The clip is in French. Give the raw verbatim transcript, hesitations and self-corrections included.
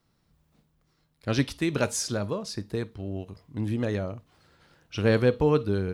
Quand j'ai quitté Bratislava, c'était pour une vie meilleure. Je rêvais pas de,